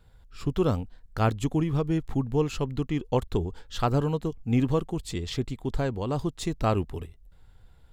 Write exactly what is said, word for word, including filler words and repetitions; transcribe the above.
সুতরাং, কার্যকরীভাবে "ফুটবল" শব্দটির অর্থ সাধারণত নির্ভর করছে সেটি কোথায় বলা হচ্ছে তার উপরে।